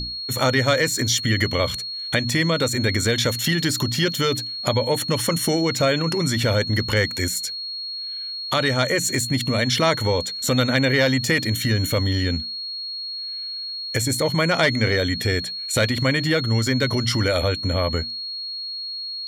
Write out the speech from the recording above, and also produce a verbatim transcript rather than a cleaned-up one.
A D H S ins Spiel gebracht. Ein Thema, das in der Gesellschaft viel diskutiert wird, aber oft noch von Vorurteilen und Unsicherheiten geprägt ist. A D H S ist nicht nur ein Schlagwort, sondern eine Realität in vielen Familien. Es ist auch meine eigene Realität, seit ich meine Diagnose in der Grundschule erhalten habe.